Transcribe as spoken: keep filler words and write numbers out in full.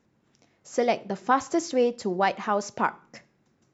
select the fastest way to White House Park